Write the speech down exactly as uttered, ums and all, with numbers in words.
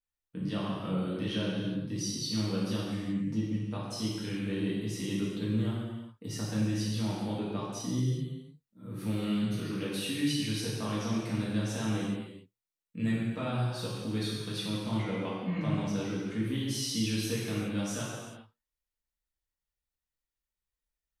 Dire, heu, déjà de décisions, on va dire, du début de partie que je vais essayer d'obtenir et certaines décisions en cours de partie, heu, vont se jouer là-dessus. Si je sais, par exemple, qu'un adversaire n'est n'aime pas se retrouver sous pression autant, je vais avoir Mmh. tendance à jouer plus vite. Si je sais qu'un adversaire